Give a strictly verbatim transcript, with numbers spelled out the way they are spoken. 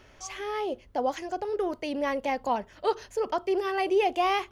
ใช่ แต่ว่าฉันก็ต้องดูธีมงานแกก่อน เออ สรุปเอาธีมงานอะไรดีอะแก?